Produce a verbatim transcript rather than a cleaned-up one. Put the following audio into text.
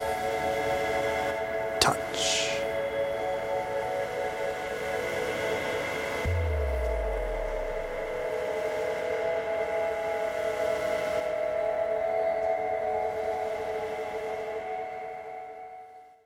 touch.